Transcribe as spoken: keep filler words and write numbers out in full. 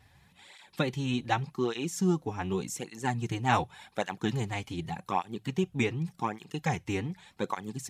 Vậy thì đám cưới xưa của Hà Nội sẽ diễn ra như thế nào? Và đám cưới ngày nay thì đã có những cái tiếp biến, có những cái cải tiến và có những cái sự